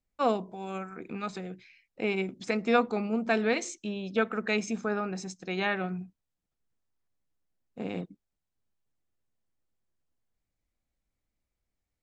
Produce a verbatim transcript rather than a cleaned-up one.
o por, no sé, eh, sentido común tal vez, y yo creo que ahí sí fue donde se estrellaron. Eh,